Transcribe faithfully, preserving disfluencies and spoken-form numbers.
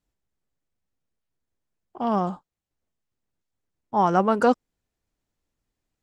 อ๋ออ๋อแล้วมันก็